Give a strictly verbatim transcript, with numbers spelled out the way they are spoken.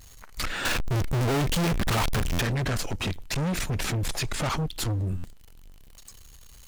Mit Neugier betrachtet Jenny das Objektiv mit fünfzigfachem Zoom.